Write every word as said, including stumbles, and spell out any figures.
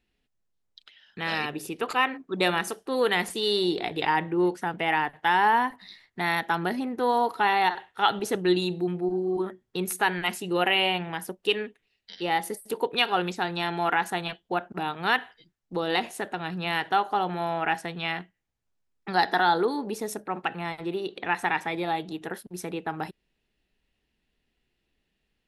Nah, Baik. habis itu kan udah masuk tuh nasi, ya, diaduk sampai rata. Nah, tambahin tuh kayak kalau bisa beli bumbu instan nasi goreng, masukin ya secukupnya. Kalau misalnya mau rasanya kuat banget, boleh setengahnya. Atau kalau mau rasanya nggak terlalu, bisa seperempatnya. Jadi rasa-rasa aja lagi, terus bisa ditambahin